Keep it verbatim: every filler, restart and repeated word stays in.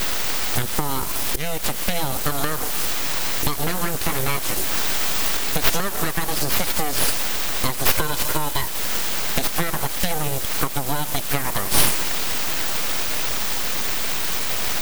and for you to feel a love that no one can imagine. This love, my brothers and sisters, as the Scottish call it, is part of a feeling of the worldly paradise.